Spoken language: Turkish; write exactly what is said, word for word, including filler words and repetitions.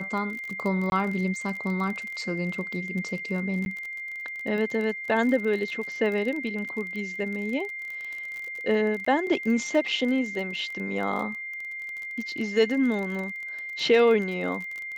anlatan konular, bilimsel konular çok çılgın, çok ilgimi çekiyor benim. Evet, evet. Ben de böyle çok severim bilim kurgu izlemeyi. Ee, ben de Inception'ı izlemiştim ya. Hiç izledin mi onu? Şey oynuyor.